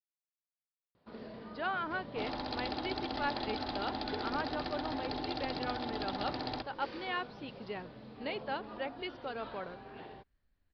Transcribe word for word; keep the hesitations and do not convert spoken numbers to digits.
जँ अहाँके मैथिली सिखबाक अछि तऽ अहाँ जँ कोनो मैथिली बैकग्राउंडमे रहब तऽ अपने आप सीख जायब, नहि तऽ प्रैक्टिस करय पड़त।